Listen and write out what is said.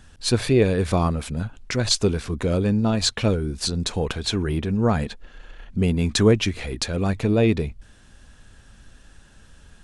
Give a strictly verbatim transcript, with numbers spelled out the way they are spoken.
Sofia Ivanovna dressed the little girl in nice clothes and taught her to read and write, meaning to educate her like a lady.